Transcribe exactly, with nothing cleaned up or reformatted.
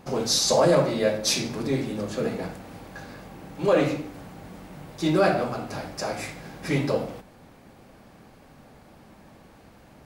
盤所有嘅嘢全部都要顯露出嚟嘅。咁我哋見到人有問題就係勸導。